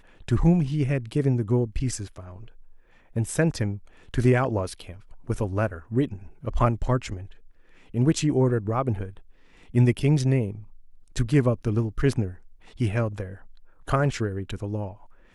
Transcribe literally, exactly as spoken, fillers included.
to whom he had given the gold pieces found, and sent him to the outlaws' camp with a letter written upon parchment, in which he ordered Robin Hood, in the king's name, to give up the little prisoner he held there, contrary to the law,